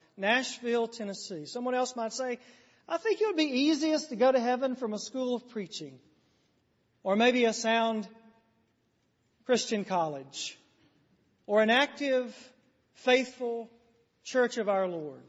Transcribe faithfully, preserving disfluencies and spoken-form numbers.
Nashville, Tennessee. Someone else might say, I think it would be easiest to go to heaven from a school of preaching, or maybe a sound Christian college, or an active, faithful church of our Lord.